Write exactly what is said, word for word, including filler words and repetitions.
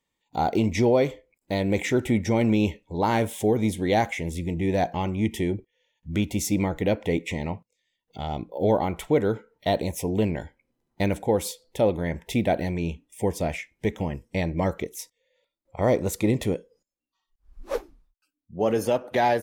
Uh, enjoy, and make sure to join me live for these reactions. You can do that on YouTube, B T C Market Update channel, um, or on Twitter at Ansel Lindner. And of course, Telegram, t.me forward slash Bitcoin and markets. All right, let's get into it. What is up, guys?